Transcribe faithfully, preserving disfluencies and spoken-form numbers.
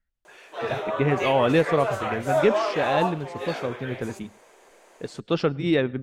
تحت الجهاز، اه اللي هي سرعه تحت الجهاز، ما تجيبش اقل من ستاشر او اتنين وتلاتين. ال ستاشر دي